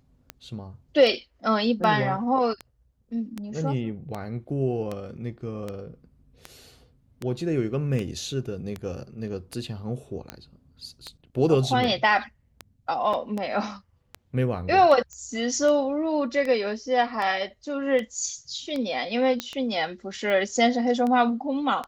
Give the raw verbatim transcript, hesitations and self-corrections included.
是吗？对，嗯，一般。那你玩，然后，嗯，你说。那你玩过那个？我记得有一个美式的那个那个之前很火来着，是是博呃德之门，荒野大，哦哦，没有。没玩过。因为我其实入这个游戏还就是去去年，因为去年不是先是黑神话悟空嘛，